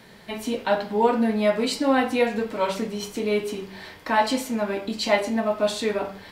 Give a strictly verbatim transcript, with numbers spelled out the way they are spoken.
Найти отборную, необычную одежду прошлых десятилетий, качественного и тщательного пошива,